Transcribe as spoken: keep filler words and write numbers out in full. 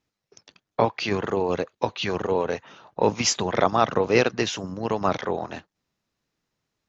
Oh che orrore, oh che orrore, ho visto un ramarro verde su un muro marrone.